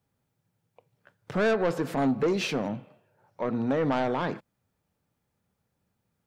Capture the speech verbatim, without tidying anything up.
Prayer was the foundation of Nehemiah's life.